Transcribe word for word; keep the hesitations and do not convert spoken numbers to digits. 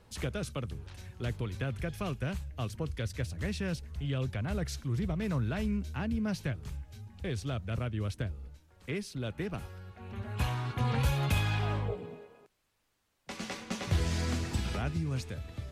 que t'has perdut, l'actualitat que et falta, els podcasts que segueixes i el canal exclusivament online Ànima Estel. És l'app de Ràdio Estel. És la teva app. Ràdio Estel.